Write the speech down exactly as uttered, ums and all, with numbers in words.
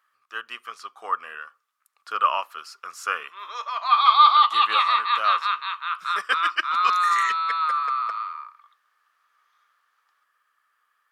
their defensive coordinator to the office and say, I'll give you a hundred thousand.